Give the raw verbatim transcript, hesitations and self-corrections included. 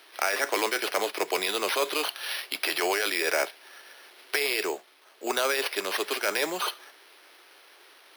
a esa Colombia que estamos proponiendo nosotros y que yo voy a liderar. Pero una vez que nosotros ganemos,